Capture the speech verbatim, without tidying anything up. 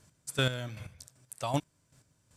the down